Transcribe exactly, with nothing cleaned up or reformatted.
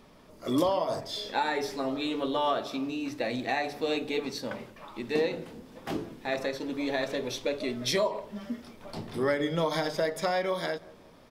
A large. Alright, Slum, we gave him a large. He needs that. He asked for it, give it to him. You dig? Hashtag salute you, hashtag respect your jaw. You already know, hashtag title, hashtag